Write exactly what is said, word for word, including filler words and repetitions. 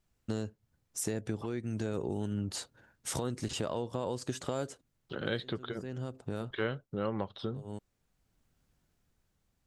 eine sehr beruhigende und freundliche Aura ausgestrahlt, Ja, wenn ich echt, ihn so okay. gesehen habe, ja. Okay, ja, macht Sinn. Und